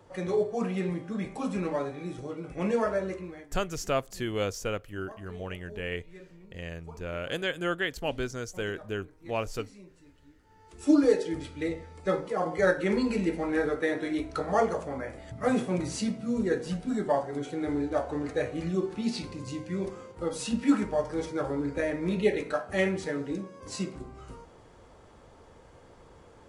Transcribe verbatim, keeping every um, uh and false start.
Tons of stuff to uh, set up your, your morning or day, and uh, and they're they're a great small business. They're they're a lot of stuff. Full H D display. जब आप gaming के लिए phone लेना चाहते हैं तो ये कमाल का फोन है। और इस फोन की सीपीयू या जीपीयू की बात करें तो उसके अंदर मिलता है आपको मिलता है Helio P सिक्सटी जीपीयू। और सीपीयू की बात करें उसके अंदर आपको मिलता है MediaTek का M सेवनटीन सीपीयू।